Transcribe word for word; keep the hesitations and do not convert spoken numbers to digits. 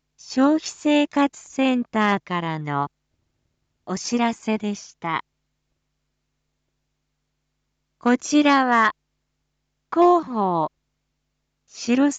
消費生活センターからのお知らせでした。こちらは広報白